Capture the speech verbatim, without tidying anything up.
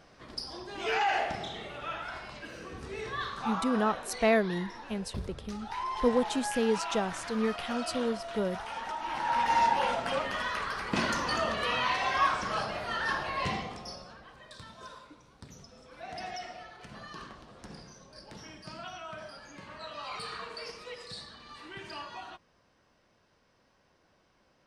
"You do not spare me," answered the king, "but what you say is just, and your counsel is good.